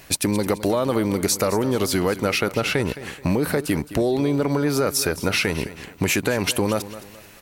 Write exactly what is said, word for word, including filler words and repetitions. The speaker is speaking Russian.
многопланово и многосторонне развивать наши отношения. Мы хотим полной нормализации отношений. Мы считаем, что у нас